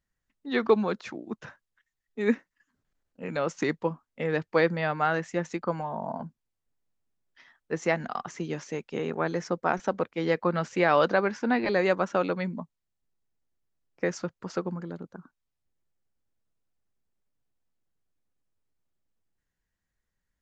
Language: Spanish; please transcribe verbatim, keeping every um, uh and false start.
Yo como chuta. Y, y no, sí, pues. Y después mi mamá decía así como, decía, no, sí, yo sé que igual eso pasa porque ella conocía a otra persona que le había pasado lo mismo, que su esposo como que la rotaba.